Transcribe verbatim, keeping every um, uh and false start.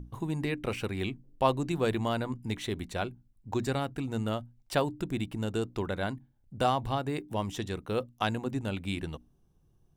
നെഹ്റുവിന്റെ ട്രഷറിയിൽ പകുതി വരുമാനം നിക്ഷേപിച്ചാൽ ഗുജറാത്തിൽ നിന്ന് ചൗത്ത് പിരിക്കുന്നത് തുടരാൻ ദാഭാദെ വംശജർക്ക് അനുമതി നൽകിയിരുന്നു.